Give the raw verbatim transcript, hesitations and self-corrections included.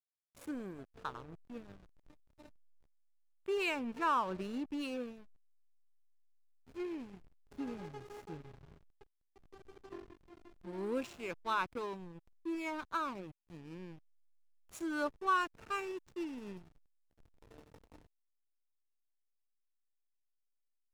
祠堂间，遍绕篱边日渐斜。不是花中偏爱时，此花开尽